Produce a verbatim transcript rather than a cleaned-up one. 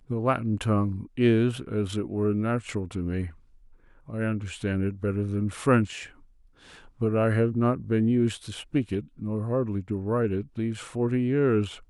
The Latin tongue is, as it were, natural to me. I understand it better than French, but I have not been used to speak it, nor hardly to write it, these forty years.